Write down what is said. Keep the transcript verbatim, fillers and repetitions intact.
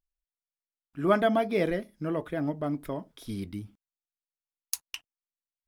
Lwanda Magere nolokore ang'o bang' tho Kidi?